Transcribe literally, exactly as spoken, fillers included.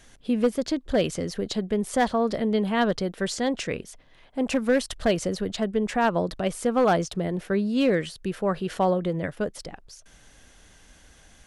He visited places which had been settled and inhabited for centuries, and traversed places which had been traveled by civilized men for years before he followed in their footsteps.